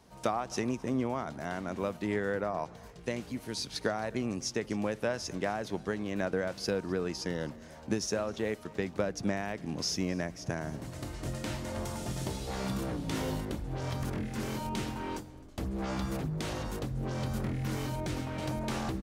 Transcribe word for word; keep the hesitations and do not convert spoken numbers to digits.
thoughts, anything you want, man. I'd love to hear it all. Thank you for subscribing and sticking with us. And guys, we'll bring you another episode really soon. This is L J for Big Buds Mag, and we'll see you next time.